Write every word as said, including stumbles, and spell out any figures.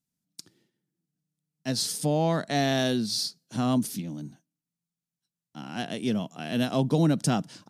as far as how I'm feeling, I, you know, and I'll go in up top.